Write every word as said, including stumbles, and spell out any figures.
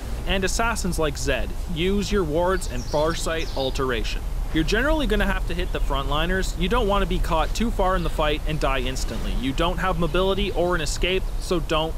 And assassins like Zed, use your wards and Farsight alteration. You're generally going to have to hit the frontliners. You don't want to be caught too far in the fight and die instantly. You don't have mobility or an escape, so don't